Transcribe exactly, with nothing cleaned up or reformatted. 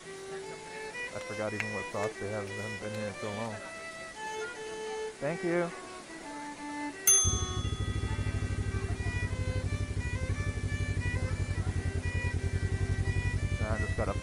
I forgot even what thoughts they have. I haven't been here so long. Thank you. I just got a